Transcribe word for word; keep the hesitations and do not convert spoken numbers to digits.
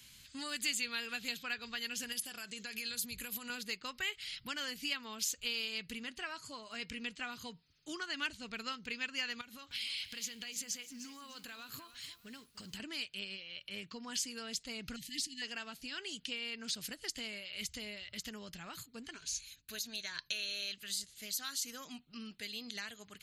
Muchísimas gracias por acompañarnos en este ratito aquí en los micrófonos de COPE. Bueno, decíamos, eh, primer trabajo, eh, primer trabajo... uno de marzo, perdón, primer día de marzo, presentáis ese nuevo trabajo. Bueno, contarme eh, eh, cómo ha sido este proceso de grabación y qué nos ofrece este este este nuevo trabajo. Cuéntanos. Pues mira, eh, el proceso ha sido un, un pelín largo porque